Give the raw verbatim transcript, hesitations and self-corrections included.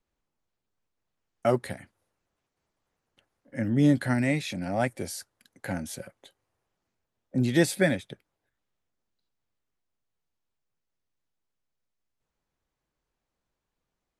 Okay. And reincarnation, I like this concept. And you just finished it.